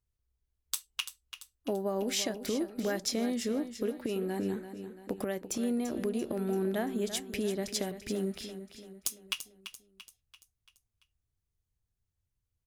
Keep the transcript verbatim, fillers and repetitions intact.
Obubaho bushatu bwa kyenju burikwingana bukuratiine buri omunda y'ekipiira kya pinki.